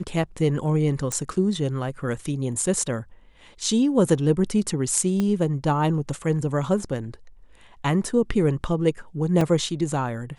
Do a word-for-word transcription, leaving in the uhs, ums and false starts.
kept in oriental seclusion like her Athenian sister, she was at liberty to receive and dine with the friends of her husband, and to appear in public whenever she desired.